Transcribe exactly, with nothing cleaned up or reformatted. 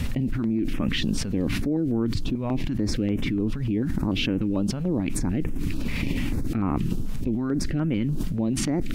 and permute functions. So there are four words, two off to this way, two over here. I'll show the ones on the right side. Um, the words come in one set,